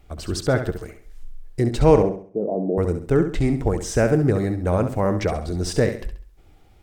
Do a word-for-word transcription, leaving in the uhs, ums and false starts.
respectively. In total, there are more than thirteen point seven million non-farm jobs in the state.